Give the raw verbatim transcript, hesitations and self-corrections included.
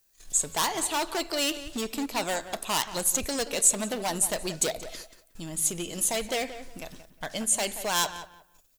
So that is how quickly you can cover a pot. Let's take a look at some of the ones that we did. You want to see the inside there? We got our inside flap,